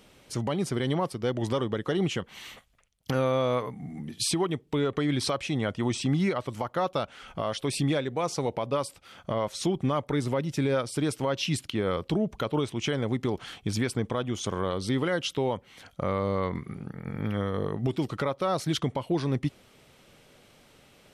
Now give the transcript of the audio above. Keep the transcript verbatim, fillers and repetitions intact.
в больнице, в реанимации, дай бог здоровья Борису Каримовичу. Сегодня появились сообщения от его семьи, от адвоката, что семья Алибасова подаст в суд на производителя средства очистки труб, которые случайно выпил известный продюсер. Заявляет, что бутылка крота слишком похожа на питьевую.